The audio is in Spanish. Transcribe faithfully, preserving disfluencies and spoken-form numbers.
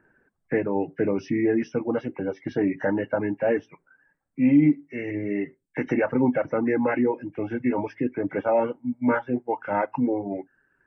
pero, pero sí he visto algunas empresas que se dedican netamente a esto. Y eh, te quería preguntar también, Mario, entonces digamos que tu empresa va más enfocada como